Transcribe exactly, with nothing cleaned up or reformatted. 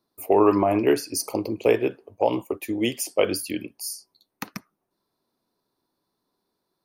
Four reminders is contemplated upon for two weeks by the students.